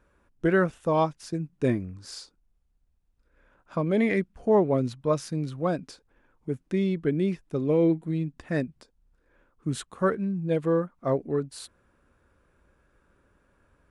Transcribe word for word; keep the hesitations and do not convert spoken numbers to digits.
bitter thoughts and things. How many a poor one's blessings went with thee beneath the low green tent, whose curtain never outwards